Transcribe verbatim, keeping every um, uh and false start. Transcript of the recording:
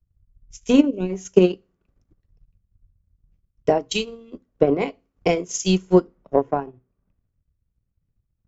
steamed rice cake, daging penyet, and seafood hor fun.